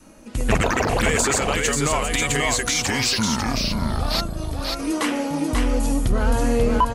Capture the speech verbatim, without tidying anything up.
This is an Item Knock D Js exclusive.